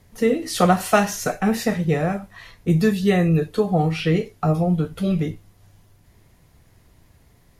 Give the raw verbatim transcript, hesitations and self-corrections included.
sur la face inférieure et deviennent orangés avant de tomber.